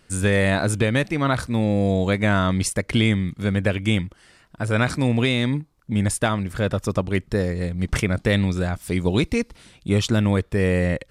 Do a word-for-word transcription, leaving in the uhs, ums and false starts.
זה, אז באמת אם אנחנו רגע מסתכלים ומדרגים, אז אנחנו אומרים, מן הסתם נבחרת ארצות הברית מבחינתנו זה הפייבוריטית, יש לנו את